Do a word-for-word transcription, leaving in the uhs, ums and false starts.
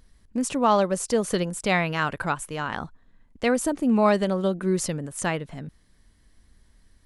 Mister Waller was still sitting staring out across the aisle. There was something more than a little gruesome in the sight of him.